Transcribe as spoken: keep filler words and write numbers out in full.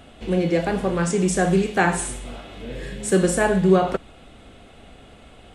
menyediakan formasi disabilitas sebesar dua persen